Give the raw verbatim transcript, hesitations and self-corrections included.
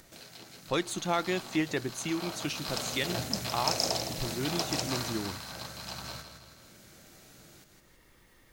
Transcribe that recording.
Heutzutage fehlt der Beziehung zwischen Patient und Arzt die persönliche Dimension.